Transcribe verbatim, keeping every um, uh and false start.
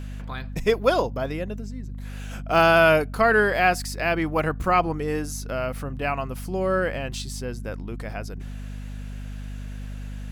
Plan. It will by the end of the season. Uh, Carter asks Abby what her problem is uh, from down on the floor, and she says that Luca has a...